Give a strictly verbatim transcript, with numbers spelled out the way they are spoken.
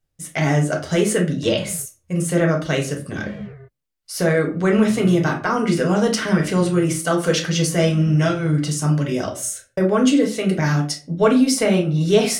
as a place of yes instead of a place of no. So when we're thinking about boundaries, a lot of the time it feels really selfish because you're saying no to somebody else. I want you to think about, what are you saying yes